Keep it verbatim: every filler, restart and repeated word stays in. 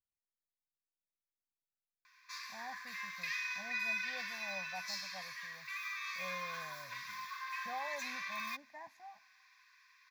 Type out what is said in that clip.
Ah, sí, sí, sí. En ese sentido somos bastante parecidos. Eh, yo en mi, en mi caso